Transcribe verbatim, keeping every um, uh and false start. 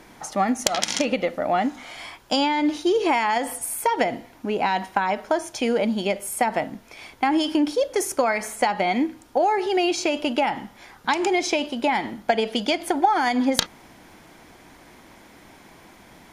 one, so I'll take a different one. And he has seven. We add five plus two and he gets seven. Now he can keep the score seven, or he may shake again. I'm going to shake again, but if he gets a one, his